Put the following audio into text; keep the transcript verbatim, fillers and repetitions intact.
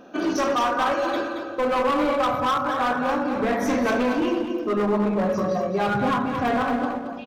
जब बात आई तो लोगों ने एक अफवाह बता दिया कि वैक्सीन लगेगी तो लोगों की डेथ हो जाएगी। आपके यहाँ भी फैला होगा।